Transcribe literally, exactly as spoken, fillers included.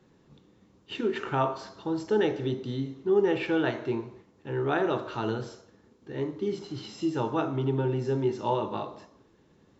Huge crowds, constant activity, no natural lighting, and a riot of colours, the antithesis of what minimalism is all about.